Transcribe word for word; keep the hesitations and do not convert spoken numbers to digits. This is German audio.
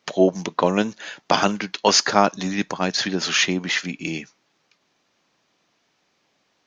Proben begonnen, behandelt Oskar Lilli bereits wieder so schäbig wie eh.